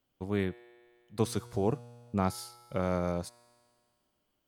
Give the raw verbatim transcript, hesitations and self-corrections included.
вы до сих пор нас э,